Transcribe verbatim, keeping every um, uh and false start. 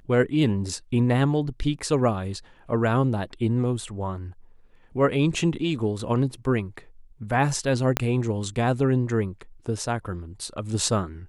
where In's enameled peaks arise around that inmost one, where ancient eagles on its brink, vast as archangels, gather and drink the sacraments of the sun.